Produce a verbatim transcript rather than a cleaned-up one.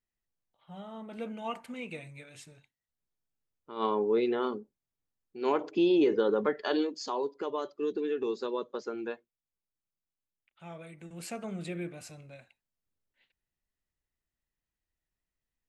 हाँ मतलब नॉर्थ में ही कहेंगे वैसे। हाँ वही ना। नॉर्थ की ही है ज्यादा, बट अगर साउथ का बात करूँ तो मुझे डोसा बहुत पसंद है। हाँ भाई डोसा तो मुझे भी पसंद है।